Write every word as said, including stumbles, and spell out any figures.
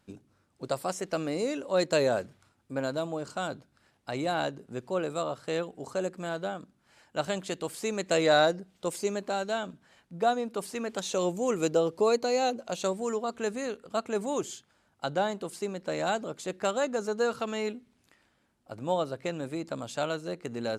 הוא תפס את המעיל או את היד? בן אדם הוא אחד. היד וכל איבר אחר הוא חלק מהאדם. לכן כשתופסים את היד, תופסים את האדם. גם אם תופסים את השרוול ודרכו את היד, השרוול הוא רק, לביר, רק לבוש. עדיין תופסים את היד, רק שכרגע זה דרך המעיל. אדמו"ר הזקן מביא את המשל הזה כדי